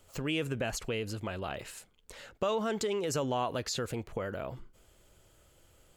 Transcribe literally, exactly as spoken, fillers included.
three of the best waves of my life. Bow hunting is a lot like surfing Puerto.